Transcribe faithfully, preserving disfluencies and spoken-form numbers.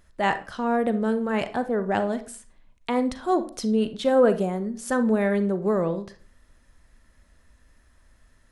that card among my other relics, and hope to meet Joe again somewhere in the world.